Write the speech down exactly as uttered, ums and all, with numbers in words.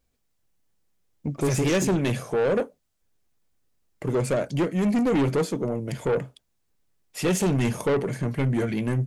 O sea, Pues ¿serías el sí, mejor? Porque, o sea, yo, yo entiendo virtuoso como el mejor. Si eres el mejor, por ejemplo, en violín, en